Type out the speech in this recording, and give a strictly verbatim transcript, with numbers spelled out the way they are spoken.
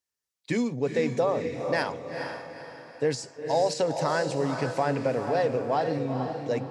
do what they've done. Now, there's also times where you can find a better way, but why didn't you, like,